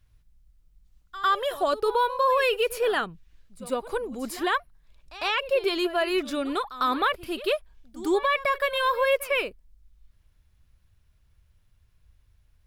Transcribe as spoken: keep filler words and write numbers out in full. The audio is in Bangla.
আমি হতভম্ব হয়ে গেছিলাম যখন বুঝলাম একই ডেলিভারির জন্য আমার থেকে দুবার টাকা নেওয়া হয়েছে!